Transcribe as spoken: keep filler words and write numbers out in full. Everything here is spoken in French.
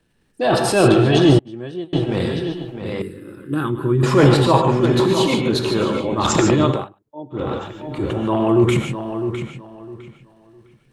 Certes, certes, j'imagine, j'imagine, mais, mais euh, là, encore une fois, l'histoire peut nous être utile parce qu'on remarque bien, par exemple, que pendant l'occup-